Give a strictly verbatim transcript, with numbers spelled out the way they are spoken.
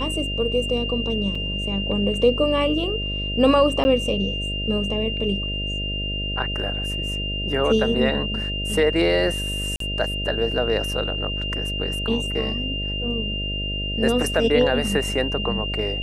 es porque estoy acompañada. O sea, cuando estoy con alguien, no me gusta ver series, me gusta ver películas. Ah, claro, sí, sí. Yo sí, también, sí. Series, tal vez la veo solo, ¿no? Porque después como Exacto. que... Después no también sé. A veces siento como que